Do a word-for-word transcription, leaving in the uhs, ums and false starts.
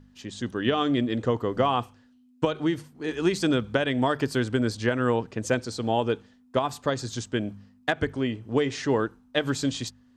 she's super young in, in Coco Gauff. But we've, at least in the betting markets, there's been this general consensus of all that Gauff's price has just been epically way short ever since she's